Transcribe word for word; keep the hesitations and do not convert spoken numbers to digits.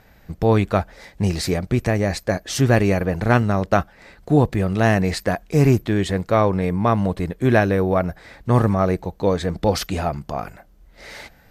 Poika Nilsiän pitäjästä Syvärijärven rannalta, Kuopion läänistä erityisen kauniin mammutin yläleuan normaalikokoisen poskihampaan.